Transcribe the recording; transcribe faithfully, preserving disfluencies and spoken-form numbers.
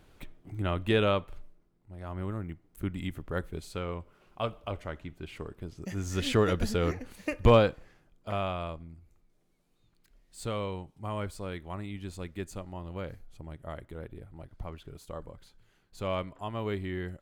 you know, get up. I'm like, oh man, we don't need food to eat for breakfast. So I'll I'll try to keep this short because this is a short episode. But um, so my wife's like, why don't you just like get something on the way? So I'm like, all right, good idea. I'm like, I'll probably just go to Starbucks. So I'm on my way here.